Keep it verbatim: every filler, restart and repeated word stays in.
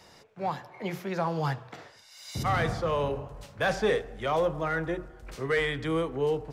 One, and you freeze on one. All right, so that's it. Y'all have learned it. We're ready to do it. We'll